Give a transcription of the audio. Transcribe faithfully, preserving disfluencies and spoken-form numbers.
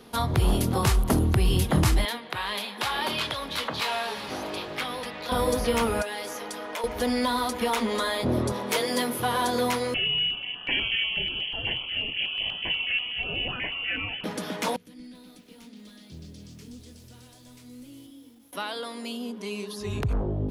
People to read them and write. Why don't you just close your eyes, open up your mind, and then follow me. Open up your mind, you just follow me. Follow me, do you see?